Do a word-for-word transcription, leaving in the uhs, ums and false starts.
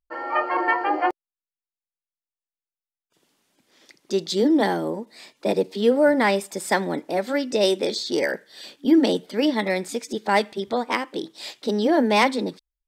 Did you know that if you were nice to someone every day this year, you made three hundred sixty-five people happy? Can you imagine if